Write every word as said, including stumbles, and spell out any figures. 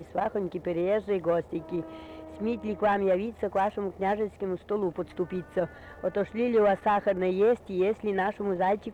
Свахоньки, переезжие гостики, смить ли к вам явиться, к вашему княжескому столу подступиться? Отошли ли у вас сахарно есть, если нашему зайчику